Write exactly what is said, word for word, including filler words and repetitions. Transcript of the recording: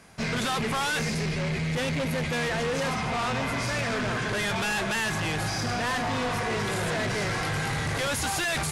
Who's up front? Jenkins in third. I think that's Providence in second or no? I think Matt Matthews. Matthews in second. Give us a six.